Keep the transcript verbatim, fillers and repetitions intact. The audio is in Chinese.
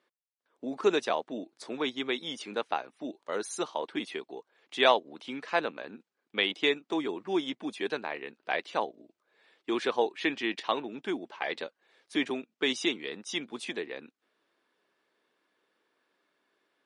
舞客的脚步从未因为疫情的反复而丝毫退却过，只要舞厅开了门，每天都有络绎不绝的男人来跳舞，有时候甚至长龙队伍排着，最终被县员进不去的人